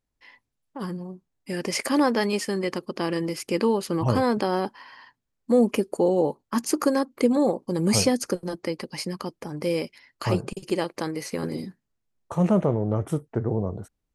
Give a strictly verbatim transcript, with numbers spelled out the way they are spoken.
あの、え私カナダに住んでたことあるんですけど、そのカはい。ナダも結構暑くなっても、この蒸はい。し暑くなったりとかしなかったんで、快はい。適だったんですよね。カナダの夏ってどうなんですか？